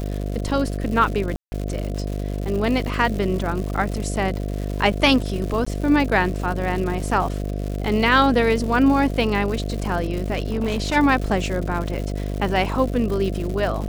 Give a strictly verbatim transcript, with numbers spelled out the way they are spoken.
The toast could not be rejected, and when it had been drunk, Arthur said, "I thank you both for my grandfather and myself. And now there is one more thing I wish to tell you, that you may share my pleasure about it, as I hope and believe you will.